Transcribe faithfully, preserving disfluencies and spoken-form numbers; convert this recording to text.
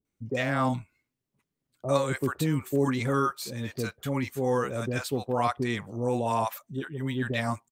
down. Oh, if we're tuned forty hertz and it's a twenty-four uh, decibel per octave roll off, you're, you're down